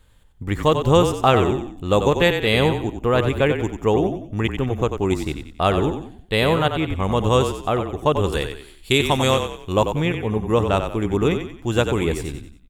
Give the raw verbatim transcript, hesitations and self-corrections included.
বৃষধ্বজ আৰু লগতে তেওঁৰ উত্তৰাধিকাৰী পুত্ৰও মৃত্যুমুখত পৰিছিল, আৰু তেওঁৰ নাতি ধৰ্মধ্বজ আৰু কুশধ্বজে সেই সময়ত লক্ষ্মীৰ অনুগ্ৰহ লাভ কৰিবলৈ পূজা কৰি আছিল।